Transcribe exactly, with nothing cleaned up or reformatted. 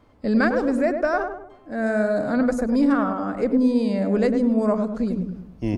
المانجا بالذات بقى انا بسميها ابني ولادي المراهقين.